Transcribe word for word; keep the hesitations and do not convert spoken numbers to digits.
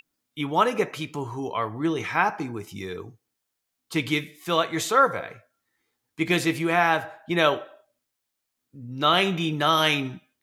you want to get people who are really happy with you to give fill out your survey. Because if you have, you know, ninety-nine